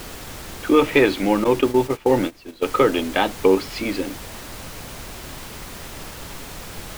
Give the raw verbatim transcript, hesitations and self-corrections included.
Two of his more notable performances occurred in that postseason.